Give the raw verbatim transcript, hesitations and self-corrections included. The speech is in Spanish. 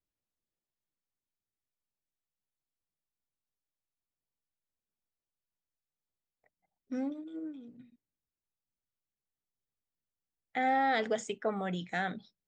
Mm. Ah, algo así como origami.